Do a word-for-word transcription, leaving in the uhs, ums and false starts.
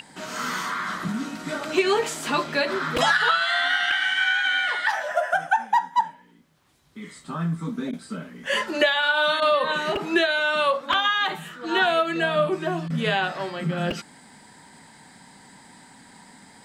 He looks so good. It's time for Bake Say. No! No! No! Ah! No, no, no! Yeah, oh my gosh.